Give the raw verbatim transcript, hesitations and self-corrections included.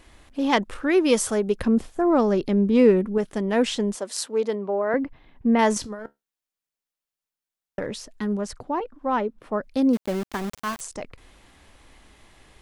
He had previously become thoroughly imbued with the notions of Swedenborg, Mesmer, and was quite ripe for anything fantastic.